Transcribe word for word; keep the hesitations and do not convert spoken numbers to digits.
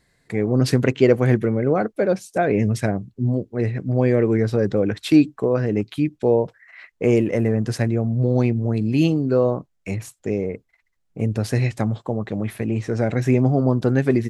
que uno siempre quiere pues el primer lugar, pero está bien, o sea, mu- es muy orgulloso de todos los chicos, del equipo, el, el evento salió muy, muy lindo, este, entonces estamos como que muy felices, o sea, recibimos un montón de felicitaciones